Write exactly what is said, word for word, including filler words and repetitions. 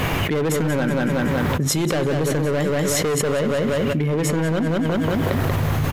बेहायबो सोंजागोन जि दाजाबबो सोंजाबाय से जाबाय बेहायबो सोंजागोन